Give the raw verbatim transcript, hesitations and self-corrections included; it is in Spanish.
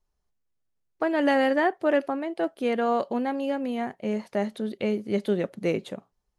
Bueno, la verdad, por el momento quiero una amiga mía está estu eh, ya estudió, de hecho.